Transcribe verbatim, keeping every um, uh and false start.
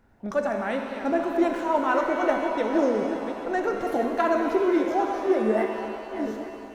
มึงเข้าใจไหมแล้วแม่งก็เปี้ยงข้าวมาแล้วกูก็แดกก๋วยเตี๋ยวอยู่แล้วแม่งก็ผสมกันแล้วมึงคิดดูดิโคตรเหี้ยเลย